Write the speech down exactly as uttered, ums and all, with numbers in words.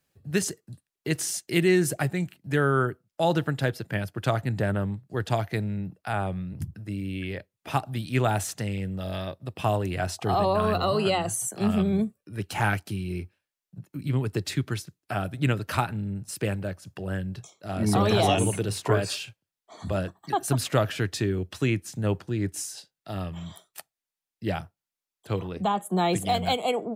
this, it's, it is, I think there are all different types of pants. We're talking denim. We're talking um, the the elastane, the the polyester. Oh, the nylon, oh yes. Mm-hmm. Um, the khaki, even with the two percent, uh, you know, the cotton spandex blend. Uh, so oh, it has yes. a little bit of stretch, of but some structure too. Pleats, no pleats. Um, yeah, totally. That's nice. And, and and